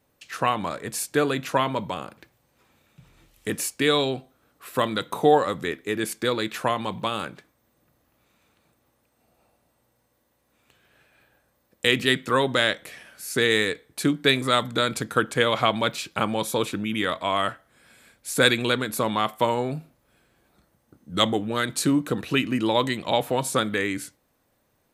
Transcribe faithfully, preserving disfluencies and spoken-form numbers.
trauma. It's still a trauma bond. It's still, from the core of it, it is still a trauma bond. A J Throwback said, two things I've done to curtail how much I'm on social media are setting limits on my phone. Number one, two, completely logging off on Sundays.